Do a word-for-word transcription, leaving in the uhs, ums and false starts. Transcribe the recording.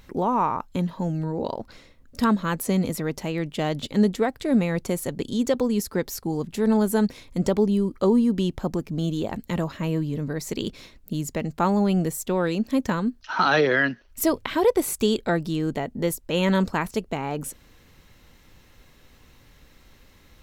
law and home rule. Tom Hodson is a retired judge and the director emeritus of the E W Scripps School of Journalism and W O U B Public Media at Ohio University. He's been following this story. Hi, Tom. Hi, Erin. So how did the state argue that this ban on plastic bags